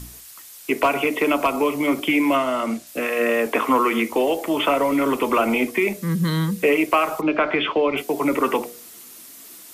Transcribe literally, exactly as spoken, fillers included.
Υπάρχει έτσι ένα παγκόσμιο κύμα ε, τεχνολογικό που σαρώνει όλο τον πλανήτη. Mm-hmm. Ε, υπάρχουν κάποιες χώρες που έχουν πρωτοπορία